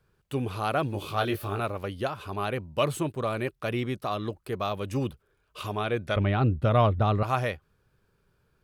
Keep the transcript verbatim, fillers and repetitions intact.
تمہارا مخالفانہ رویہ ہمارے برسوں پرانے قریبی تعلق کے باوجود ہمارے درمیان دراڑ ڈال رہا ہے۔